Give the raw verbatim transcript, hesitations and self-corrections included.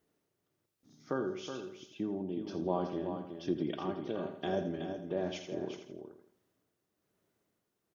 First, you will need to log in to the Okta admin dashboard.